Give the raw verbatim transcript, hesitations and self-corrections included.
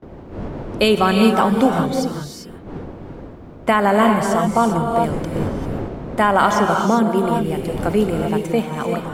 Ei vaan niitä on tuhansia. Täällä lännessä on paljon peltoja. Täällä asuvat maanviljelijät, jotka viljelevät vehnäoraa.